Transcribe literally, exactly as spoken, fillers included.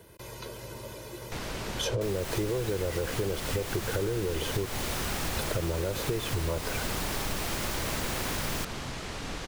Son nativos de las regiones tropicales del sur, hasta Malasia y Sumatra.